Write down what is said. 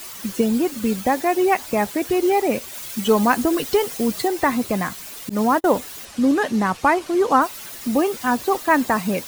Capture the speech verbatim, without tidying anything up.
ᱡᱮᱜᱮᱫ ᱵᱤᱨᱫᱟᱹᱜᱟᱲ ᱨᱮᱭᱟᱜ ᱠᱮᱯᱷᱮᱴᱮᱨᱤᱭᱟ ᱨᱮ ᱡᱚᱢᱟᱜ ᱫᱚ ᱢᱤᱫᱴᱟᱝ ᱩᱪᱷᱟᱹᱱ ᱛᱟᱦᱮᱸ ᱠᱟᱱᱟ ᱾ ᱱᱚᱶᱟ ᱫᱚ ᱱᱩᱱᱟᱹᱜ ᱱᱟᱯᱟᱭ ᱦᱩᱭᱩᱜᱼᱟ ᱵᱟᱹᱧ ᱟᱸᱥᱚᱜ ᱠᱟᱱ ᱛᱟᱦᱮᱸᱫ ᱾